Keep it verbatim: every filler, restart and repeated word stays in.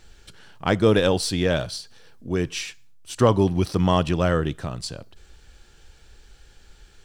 I go to L C S, which struggled with the modularity concept.